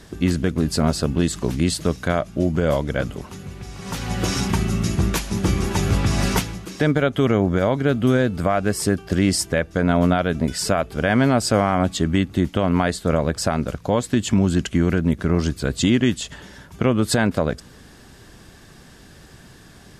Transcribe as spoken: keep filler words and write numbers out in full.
izbeglicama sa Bliskog istoka u Beogradu. Temperatura u Beogradu je dvadeset tri stepena u narednih sat vremena. Sa vama će biti ton majstor Aleksandar Kostić, muzički urednik Ružica Ćirić, producent Aleksandar